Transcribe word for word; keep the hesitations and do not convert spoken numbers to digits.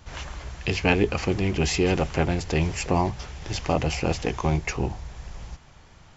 it's very affirming to hear the parents staying strong despite the stress they're going through